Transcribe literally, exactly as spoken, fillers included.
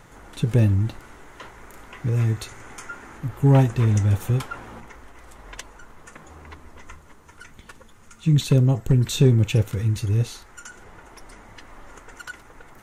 to bend without a great deal of effort. As you can see, I'm not putting too much effort into this.